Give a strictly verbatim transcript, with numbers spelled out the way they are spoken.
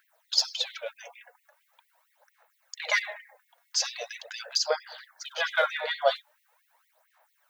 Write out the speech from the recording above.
सबसे कर देंगे, ठीक है। चलिए देखते हैं इसमें सबसे कर देंगे y